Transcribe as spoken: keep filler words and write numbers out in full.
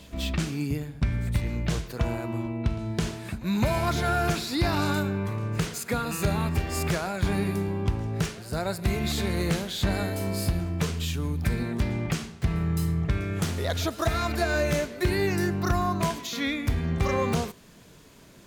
Чи є втім потреба? Можеш я сказати, скажи, зараз більше є шансів почути. Якщо правда є біль, промовчи, промовчи.